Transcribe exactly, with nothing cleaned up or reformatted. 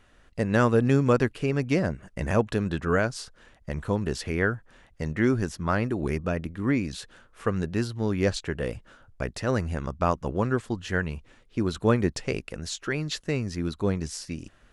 And now the new mother came again, and helped him to dress, and combed his hair, and drew his mind away by degrees from the dismal yesterday, by telling him about the wonderful journey he was going to take and the strange things he was going to see.